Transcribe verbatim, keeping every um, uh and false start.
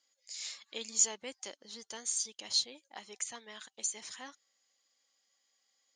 Élisabeth vit ainsi cachée avec sa mère et ses frères.